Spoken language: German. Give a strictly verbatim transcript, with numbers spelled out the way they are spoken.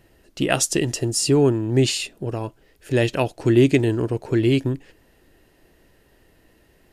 die erste Intention, mich oder vielleicht auch Kolleginnen oder Kollegen